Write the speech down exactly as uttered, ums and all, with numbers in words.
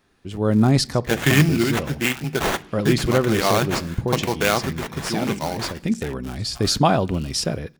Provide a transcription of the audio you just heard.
Were a nice couple of or at least whatever they said was in Portuguese. And it sounded nice. I think they were nice. They smiled when they said it.